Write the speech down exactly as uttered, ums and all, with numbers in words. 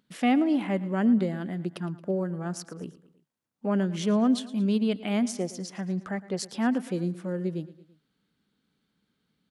The family had run down and become poor and rascally, one of Jean's immediate ancestors having practiced counterfeiting for a living.